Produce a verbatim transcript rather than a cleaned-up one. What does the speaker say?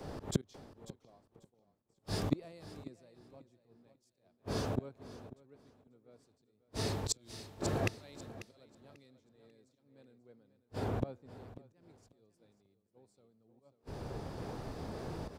to achieve world-class performance. The A M E is a logical next step, working with a terrific university to train and develop young engineers, young men and women, both in the academic skills they need, but also in the work.